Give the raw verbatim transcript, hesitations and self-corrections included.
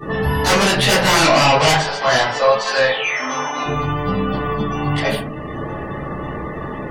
I'm gonna check out uh, Wax's land, so let's see.